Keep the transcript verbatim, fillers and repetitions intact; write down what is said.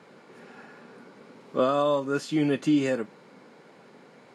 Well, this Unity had a